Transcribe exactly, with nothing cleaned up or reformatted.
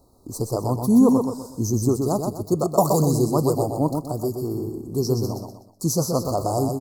cette aventure, et je dis au théâtre, écoutez, bah, organisez-moi des rencontres avec euh, des jeunes gens qui cherchent un travail.